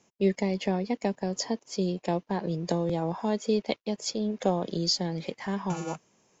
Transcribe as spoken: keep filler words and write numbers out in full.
預計在一九九七至九八年度有開支的一千個以上其他項目